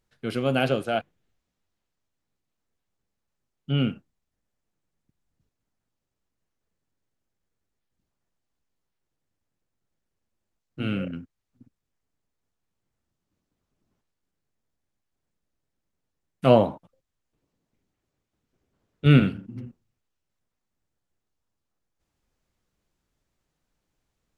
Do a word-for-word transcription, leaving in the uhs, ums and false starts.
有什么拿手菜？嗯嗯哦嗯